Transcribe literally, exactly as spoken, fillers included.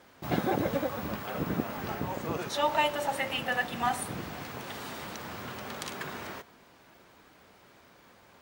紹介とさせていただきます。